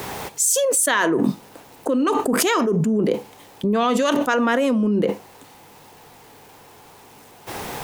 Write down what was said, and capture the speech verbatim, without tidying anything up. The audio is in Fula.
Sine Saloum ko nokku kewɗo duunde ñoojor palmarin munde